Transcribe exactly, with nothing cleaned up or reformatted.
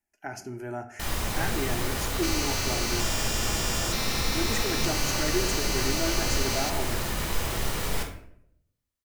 Aston Villa at the Emirates in North London. We're just going to jump straight into it really, no messing about on it.